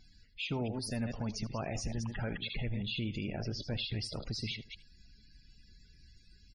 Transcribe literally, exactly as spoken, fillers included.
Shaw was then appointed by Essendon coach Kevin Sheedy as a specialist opposition.